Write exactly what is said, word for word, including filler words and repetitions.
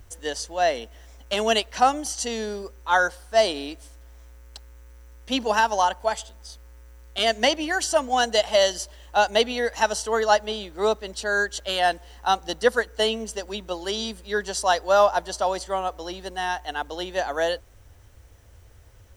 this way. And when it comes to our faith, people have a lot of questions. And maybe you're someone that has, uh, maybe you have a story like me, you grew up in church, and um, the different things that we believe, you're just like, well, I've just always grown up believing that, and I believe it, I read it.